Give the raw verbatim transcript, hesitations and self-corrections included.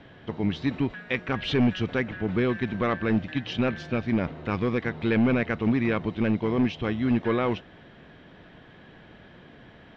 Το κομιστή του έκαψε Μητσοτάκη, Πομπέο και την παραπλανητική του συνάντηση στην Αθήνα. Τα δώδεκα κλεμμένα εκατομμύρια από την ανοικοδόμηση του Αγίου Νικολάου